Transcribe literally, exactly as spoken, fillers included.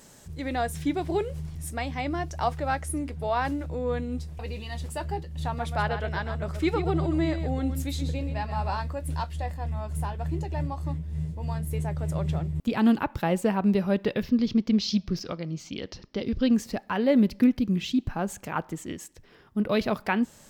Ich bin aus Fieberbrunn, das ist meine Heimat, aufgewachsen, geboren und, wie die Lena schon gesagt hat, schauen wir später dann auch noch nach Fieberbrunn um und zwischendrin werden wir aber auch einen kurzen Abstecher nach Saalbach-Hinterglemm machen, wo wir uns das auch kurz anschauen. Die An- und Abreise haben wir heute öffentlich mit dem Skibus organisiert, der übrigens für alle mit gültigem Skipass gratis ist und euch auch ganz